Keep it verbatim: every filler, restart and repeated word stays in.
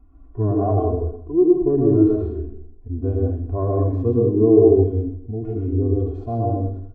For an hour, the little party rested, and then Tarzan suddenly rose and, motioning the others to silence,